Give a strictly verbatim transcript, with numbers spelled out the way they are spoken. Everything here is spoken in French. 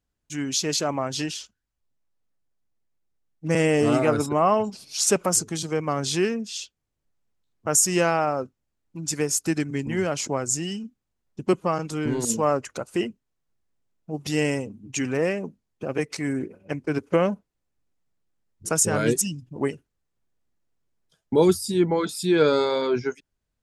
je cherche à manger. Mais Ah, c'est également, je sais pas ce que je vais manger parce qu'il y a une diversité de menus à choisir. Je peux prendre Hmm. soit du café ou bien du lait avec euh, un peu de pain. Ça, c'est à Ouais. midi, oui. Moi aussi, moi aussi, euh, je